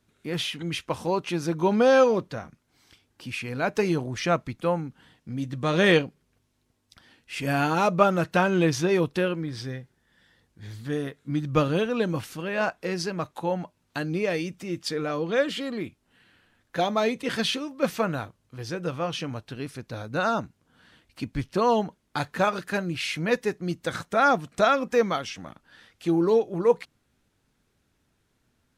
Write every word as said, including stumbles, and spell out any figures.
יש משפחות שזה גומר אותם. כי שאלת הירושה פתאום מתברר שהאבא נתן לזה יותר מזה, ומתברר למפרע איזה מקום אני הייתי אצל ההורה שלי. כמה הייתי חשוב בפניו. וזה דבר שמטריף את האדם. כי פתאום הקרקע נשמטת מתחתיו, תרתי משמע. כי הוא לא, הוא לא